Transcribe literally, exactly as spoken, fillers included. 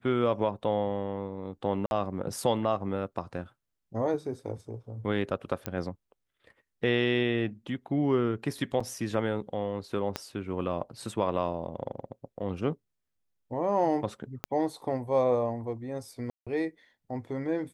peux avoir ton, ton arme, son arme par terre. Ah ouais, c'est ça, c'est ça. Oui, tu as tout à fait raison. Et du coup, euh, qu'est-ce que tu penses si jamais on on se lance ce jour-là, ce soir-là en, en jeu? Ouais, on- Parce que, je pense qu'on va, on va bien se marrer. On peut même